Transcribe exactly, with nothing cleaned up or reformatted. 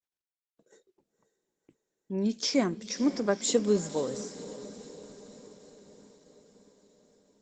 Ничем. Почему ты вообще вызвалась?